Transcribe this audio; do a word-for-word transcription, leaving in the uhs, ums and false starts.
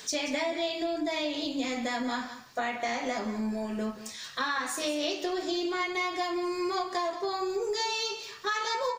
చెదరెను దైన్యదమ పటలమ్ములు ఆ సేతు హిమనగమ్ముక పొంగై అలము